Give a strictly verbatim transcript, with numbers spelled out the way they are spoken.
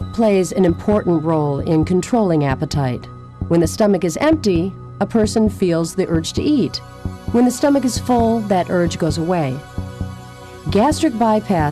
plays an important role in controlling appetite. When the stomach is empty, a person feels the urge to eat. When the stomach is full, that urge goes away. Gastric bypass